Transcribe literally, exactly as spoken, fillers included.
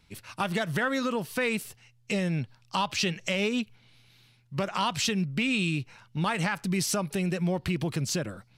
I've got very little faith in option A, but option B might have to be something that more people consider.